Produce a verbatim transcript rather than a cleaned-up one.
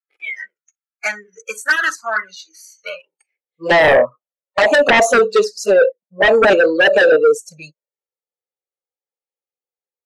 And, and it's not as hard as you think. No. I think also just to, one way to look at it is to be